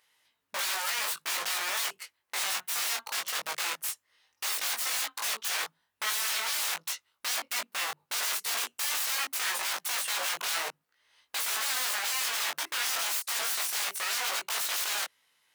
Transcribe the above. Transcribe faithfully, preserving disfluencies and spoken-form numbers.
dey raise or dey make the entire culture be that. This entire culture na the road wey people wey dey study different things and things wey dey grow. If you no know the main road, people wey dey study society, wey dey go social